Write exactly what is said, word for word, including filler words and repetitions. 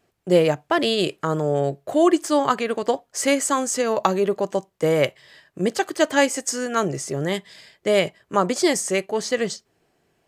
で、やっぱり、あの、効率を上げること、生産性を上げることって、めちゃくちゃ大切なんですよね。で、まあ、ビジネス成功してる